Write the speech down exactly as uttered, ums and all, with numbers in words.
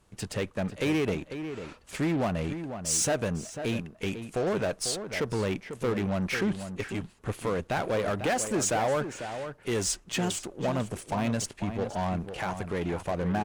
to take them. eight eight eight, three one eight, seven eight eight four. That's eight eight eight, three one, truth if you prefer it that way. Our guest this hour is just one of the finest people on Catholic Radio, Father Matt